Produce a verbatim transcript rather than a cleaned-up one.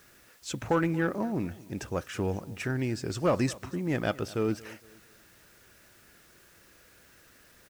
supporting your own intellectual journeys as well. These premium episodes